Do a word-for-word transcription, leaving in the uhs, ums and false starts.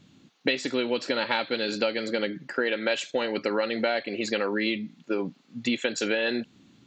basically what's going to happen is Duggan's going to create a mesh point with the running back, and he's going to read the defensive end.